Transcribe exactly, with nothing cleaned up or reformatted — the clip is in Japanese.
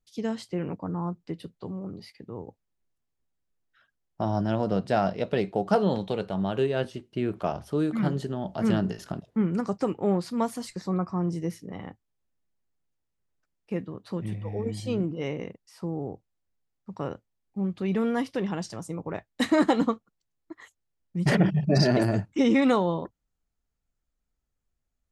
引き出してるのかなってちょっと思うんですけど。ああ、なるほど。じゃあ、やっぱりこう角の取れた丸い味っていうか、そういう感じの味なんですかね。うん、うん、なんか多分、まさしくそんな感じですね。けど、そう、ちょっと美味しいんで、そう、なんか、本当いろんな人に話してます、今これ。あの、めちゃめちゃ美味しいですっていうのを